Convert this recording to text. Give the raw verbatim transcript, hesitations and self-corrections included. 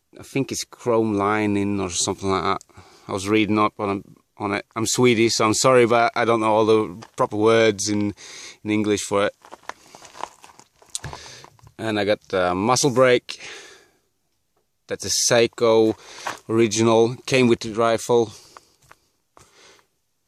I think it's chrome lining or something like that. I was reading up on on it. I'm Swedish, so I'm sorry, but I don't know all the proper words in in English for it. And I got the muzzle brake. That's a Seiko original. Came with the rifle.